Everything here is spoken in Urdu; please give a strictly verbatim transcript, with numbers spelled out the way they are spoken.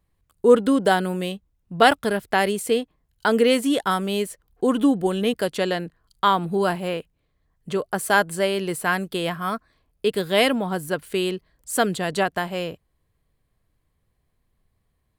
اردو دانوں میں برق رفتاری سے انگریزی آمیز اردو بولنے کا چلن عام ہوا ہے جو اساتذۂ لسان کے یہاں ایک غیر مہذب فعل سمجھا جاتا ہے ۔